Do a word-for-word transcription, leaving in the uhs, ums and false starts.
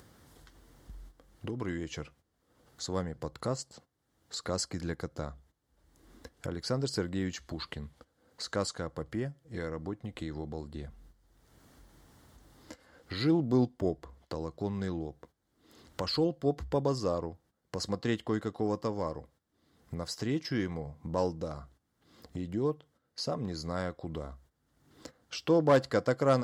Добрый вечер. С вами подкаст «Сказки для кота». Александр Сергеевич Пушкин. Сказка о попе и о работнике его балде. Жил-был поп, толоконный лоб. Пошел поп по базару, посмотреть кое-какого товару. Навстречу ему балда. Идет, сам не зная куда. «Что, батька, так рано